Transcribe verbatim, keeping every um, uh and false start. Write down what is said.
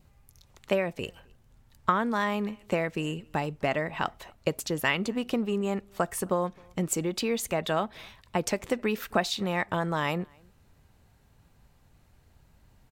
Therapy. Online therapy by BetterHelp. It's designed to be convenient, flexible, and suited to your schedule. I took the brief questionnaire online.